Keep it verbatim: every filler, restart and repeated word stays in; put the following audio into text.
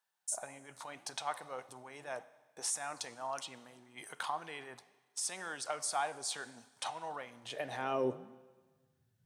I think a good point to talk about the way that the sound technology maybe accommodated singers outside of a certain tonal range and how